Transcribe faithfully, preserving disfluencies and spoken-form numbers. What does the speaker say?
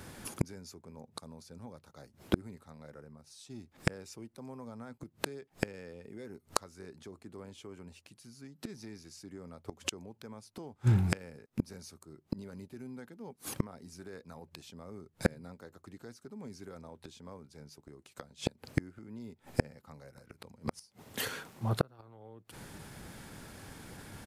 喘息の可能性の方が高いというふうに考えられますし、えー、そういったものがなくて、えー、いわゆる風邪上気道炎症状に引き続いてゼーゼーするような特徴を持ってますと、うんえー、喘息には似てるんだけど、まあ、いずれ治ってしまう、えー、何回か繰り返すけどもいずれは治ってしまう喘息様気管支炎というふうに、えー、考えられると思います。まあ、ただあの